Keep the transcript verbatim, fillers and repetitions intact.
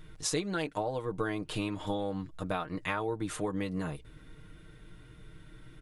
The same night, Oliver Brand came home about an hour before midnight.